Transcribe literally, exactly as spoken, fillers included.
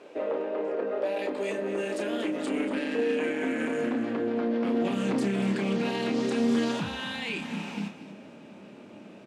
Back when the times were better, I want to go back tonight.